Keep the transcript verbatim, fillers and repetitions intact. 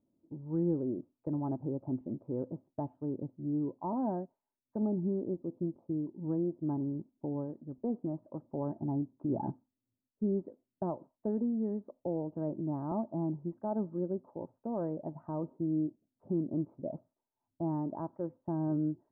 really going to want to pay attention to, especially if you are someone who is looking to raise money for your business or for an idea. He's about thirty years old right now, and he's got a really cool story of how he came into this. And after some